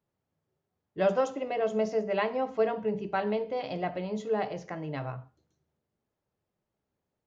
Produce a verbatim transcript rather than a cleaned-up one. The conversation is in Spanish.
Los dos primeros meses del año fueron principalmente en la península escandinava.